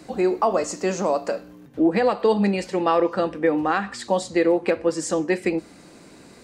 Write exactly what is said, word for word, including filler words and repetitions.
ocorreu ao S T J. O relator, ministro Mauro Campbell Marques, considerou que a posição defendida